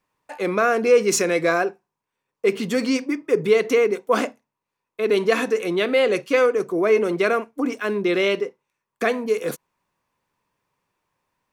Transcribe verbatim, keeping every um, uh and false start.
e mandeji Sénégal e ki jogi ɓiɓɓe biyeteɗe ɓohe eɗe jahata e nyamele kewɗe ko wayno njaram ɓuri andirede kanje e